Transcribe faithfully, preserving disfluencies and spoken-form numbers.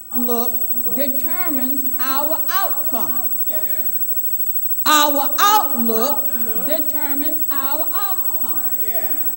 outlook determines our outcome. Our outlook determines our outcome.